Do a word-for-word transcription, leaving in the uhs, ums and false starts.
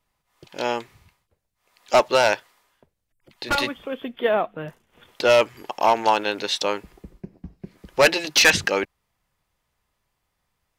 Um, up there. Did, How did, are we supposed to get up there? Um, I'm mining the stone. Where did the chest go?